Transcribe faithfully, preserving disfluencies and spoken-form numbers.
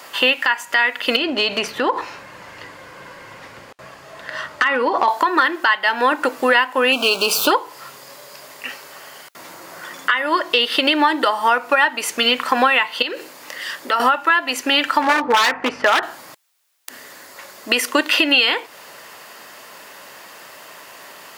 সেই কাষ্টাৰ্ডখিনি দি দিছো আৰু অকমান বাদামৰ টুকুৰা কৰি দি দিছো আৰু এইখিনি মই দহৰ পৰা বিশ মিনিট সময় ৰাখিম দহৰ পৰা বিশ মিনিট সময় হোৱাৰ পিছত বিস্কুটখিনিয়ে